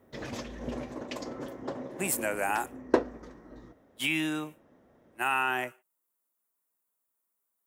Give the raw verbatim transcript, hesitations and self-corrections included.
Please know that. You and I